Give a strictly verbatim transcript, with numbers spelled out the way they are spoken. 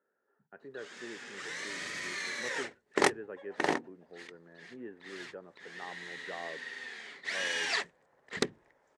I think that's really key. As much as it is like Gibson Budenholzer, man, he has really done a phenomenal job of